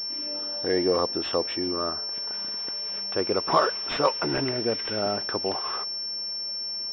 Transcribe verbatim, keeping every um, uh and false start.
There you go. I hope this helps you uh, take it apart. So, and then I got uh, a couple